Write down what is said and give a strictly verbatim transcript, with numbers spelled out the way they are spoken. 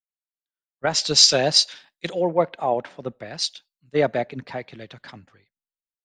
Rastus says it all worked out for the best, they are back in calculator country.